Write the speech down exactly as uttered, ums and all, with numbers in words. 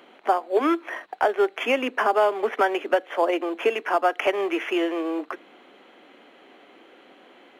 Warum? Also Tierliebhaber muss man nicht überzeugen. Tierliebhaber kennen die vielen